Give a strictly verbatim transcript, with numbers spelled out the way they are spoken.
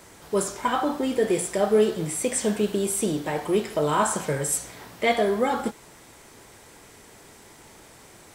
was probably the discovery in six hundred B C by Greek philosophers that the rubbed